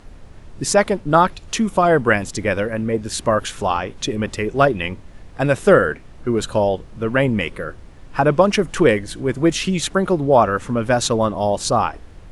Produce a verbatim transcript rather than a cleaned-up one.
The second knocked two firebrands together and made the sparks fly to imitate lightning, and the third, who was called the Rainmaker, had a bunch of twigs with which he sprinkled water from a vessel on all sides.